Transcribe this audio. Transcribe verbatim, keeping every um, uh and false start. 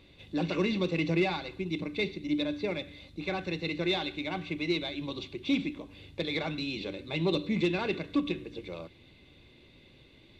L'antagonismo territoriale, quindi i processi di liberazione di carattere territoriale che Gramsci vedeva in modo specifico per le grandi isole, ma in modo più generale per tutto il Mezzogiorno.